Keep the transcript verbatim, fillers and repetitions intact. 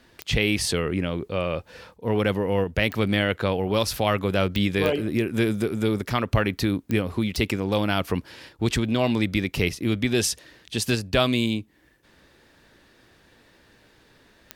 Chase or you know uh, or whatever, or Bank of America or Wells Fargo, that would be the right. the, the, the, the the counterparty to you know who you're taking the loan out from, which would normally be the case. It would be this just this dummy